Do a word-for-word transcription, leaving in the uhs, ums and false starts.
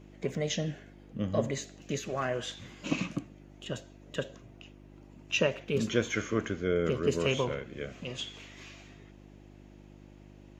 definition mm-hmm. of this these wires. Just just check this. Just refer to the this, reverse this table. Side, yeah. Yes.